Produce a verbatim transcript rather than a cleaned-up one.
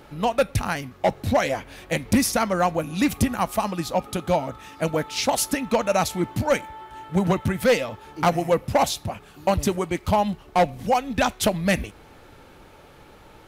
not the time of prayer. And this time around, we're lifting our families up to God, and we're trusting God that as we pray, we will prevail. Amen. And we will prosper. Amen. Until we become a wonder to many.